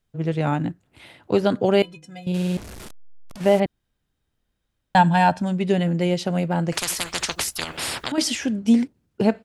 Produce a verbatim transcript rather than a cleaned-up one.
bilir yani. O yüzden oraya gitmeyi ve hayatımın bir döneminde yaşamayı ben de kesinlikle çok istiyorum. Ama işte şu dil hep